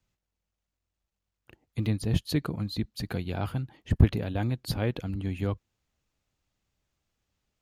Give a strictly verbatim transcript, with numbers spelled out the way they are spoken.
In den sechziger und siebziger Jahren spielte er lange Zeit am New York